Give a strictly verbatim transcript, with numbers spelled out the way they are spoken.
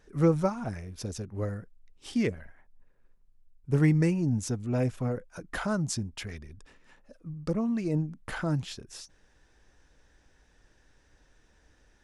revives, as it were, here. The remains of life are concentrated, but only in conscious.